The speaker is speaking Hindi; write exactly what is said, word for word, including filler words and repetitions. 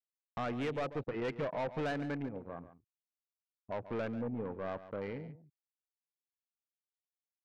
हाँ ये बात तो सही है कि ऑफलाइन में नहीं होगा, ऑफलाइन में नहीं होगा आपका ये।